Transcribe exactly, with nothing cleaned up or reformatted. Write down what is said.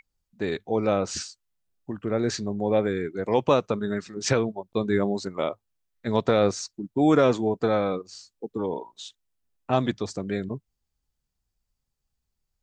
de olas culturales, sino moda de, de ropa, también ha influenciado un montón, digamos, en la, en otras culturas u otras, otros ámbitos también, ¿no?